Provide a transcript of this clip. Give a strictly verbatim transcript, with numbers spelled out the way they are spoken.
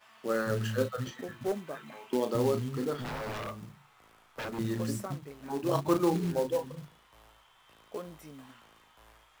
ومش هيقدر يشيل وبومبا الموضوع دوت وكده. يعني forse الموضوع كله موضوع continua